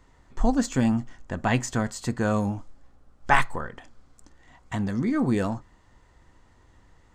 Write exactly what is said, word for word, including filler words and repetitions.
Pull the string, the bike starts to go backward, and the rear wheel